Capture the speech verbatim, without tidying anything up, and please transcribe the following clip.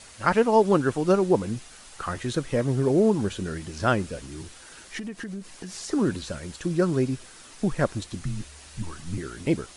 not at all wonderful that a woman, conscious of having her own mercenary designs on you, should attribute similar designs to a young lady who happens to be your near neighbor.